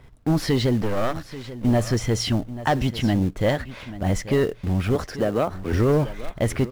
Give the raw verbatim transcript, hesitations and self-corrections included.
On se gèle dehors, une association à but humanitaire. Bah, est-ce que, bonjour tout d'abord. Bonjour. Est-ce que